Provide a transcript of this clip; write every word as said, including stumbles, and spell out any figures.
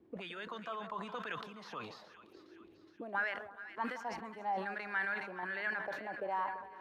Que yo he contado un poquito, pero ¿quiénes sois? Bueno, a ver, antes has mencionado el nombre Imanol, que Imanol era una persona que era